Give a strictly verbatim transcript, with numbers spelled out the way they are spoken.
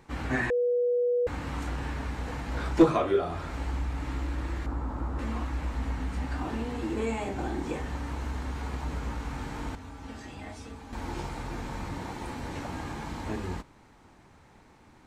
哎，不考虑了啊。再考虑你的也不能讲，就狠下心。那你？